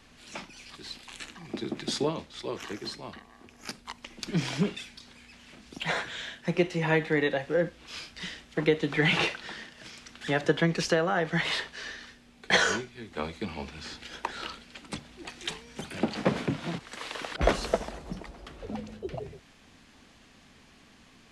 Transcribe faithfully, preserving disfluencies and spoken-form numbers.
Just, just, just slow, slow. Take it slow. I get dehydrated. I forget to drink. You have to drink to stay alive, right? Okay, here you go. You can hold this.